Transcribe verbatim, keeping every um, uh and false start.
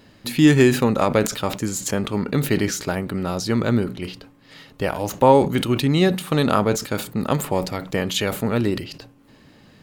Viel Hilfe und Arbeitskraft dieses Zentrum im Felix-Klein-Gymnasium ermöglicht. Der Aufbau wird routiniert von den Arbeitskräften am Vortag der Entschärfung erledigt.